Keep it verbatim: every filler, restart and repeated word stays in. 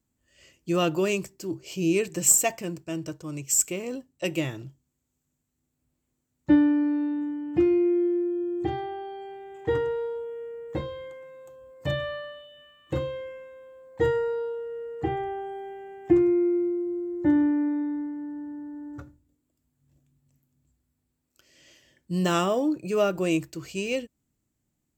You are going to hear the second pentatonic scale again. Now you are going to hear